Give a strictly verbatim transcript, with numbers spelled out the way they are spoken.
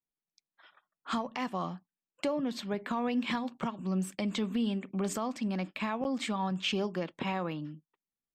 However, Donut's recurring health problems intervened, resulting in a Carole-John Gielgud pairing.